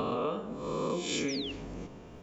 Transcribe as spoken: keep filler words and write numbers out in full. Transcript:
uh, street